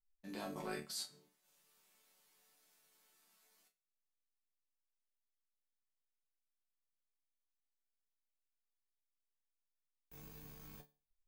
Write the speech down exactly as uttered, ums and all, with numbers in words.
and down the legs.